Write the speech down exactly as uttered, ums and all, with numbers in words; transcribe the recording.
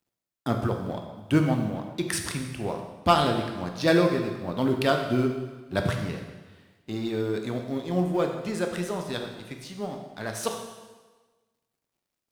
implore-moi, demande-moi, exprime-toi, parle avec moi, dialogue avec moi, dans le cadre de la prière. Et, euh, et, on, on, et on le voit dès à présent, c'est-à-dire effectivement, à la sortie,